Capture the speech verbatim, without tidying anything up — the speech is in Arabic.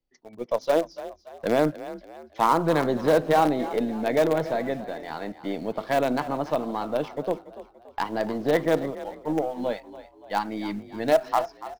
كمبيوتر ساينس. تمام. فعندنا بالذات يعني المجال واسع جدا، يعني انت متخيله ان احنا مثلا ما عندناش كتب، احنا بنذاكر كله اونلاين، يعني بنبحث